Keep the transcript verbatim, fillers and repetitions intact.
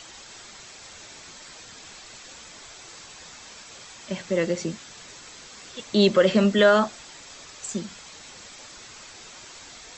Espero que sí. Y por ejemplo, sí.